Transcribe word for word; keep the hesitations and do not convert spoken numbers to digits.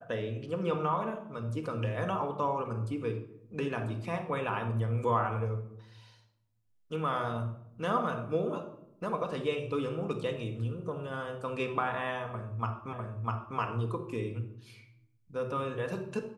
tiện, giống như ông nói đó, mình chỉ cần để nó auto rồi mình chỉ việc đi làm việc khác, quay lại mình nhận quà là được. Nhưng mà nếu mà muốn á, nếu mà có thời gian thì tôi vẫn muốn được trải nghiệm những con ờ, con game ba a mà mặt mà mặt mạnh nhiều cốt truyện. Tôi tôi lại thích thích